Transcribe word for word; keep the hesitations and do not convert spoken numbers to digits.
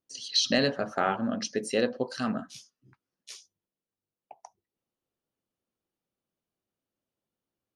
zusätzliche schnelle Verfahren und spezielle Programme.